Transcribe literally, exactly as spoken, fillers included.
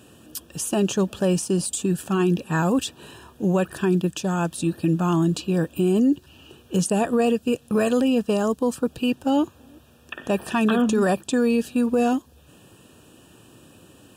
essential places to find out what kind of jobs you can volunteer in. Is that readily, readily available for people? That kind of um, directory, if you will?